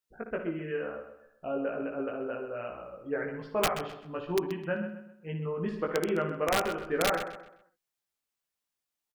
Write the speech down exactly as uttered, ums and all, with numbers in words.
حتى في ال ال ال ال ال يعني مصطلح مش مشهور جدا إنه نسبة كبيرة من براءة الاختراع